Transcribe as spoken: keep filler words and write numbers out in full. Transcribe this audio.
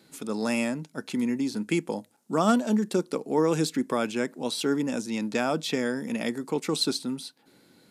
for the land, our communities, and people. Ron undertook the Oral History Project while serving as the endowed chair in agricultural systems